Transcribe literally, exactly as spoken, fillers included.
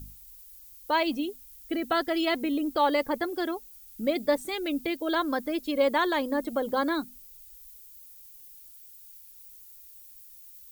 भाई जी, कृपा करियै बिलिंग तौले खत्म करो! में दसें मिंटें कोला मते चिरे दा लाइना च बलगा नां।